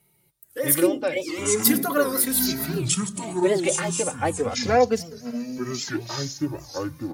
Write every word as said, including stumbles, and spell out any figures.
Es que en, en cierto grado sí es fifí. Pero es que ahí te va, ahí te va. Claro que sí. Pero es que ahí te va, ahí te va.